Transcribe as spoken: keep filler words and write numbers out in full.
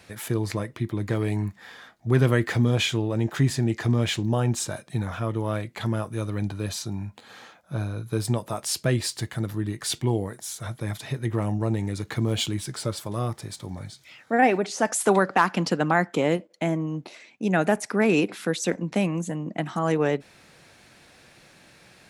It feels like people are going with a very commercial and increasingly commercial mindset. You know, how do I come out the other end of this? And uh, there's not that space to kind of really explore. It's they have to hit the ground running as a commercially successful artist almost. Right, which sucks the work back into the market. And, you know, that's great for certain things and, and Hollywood.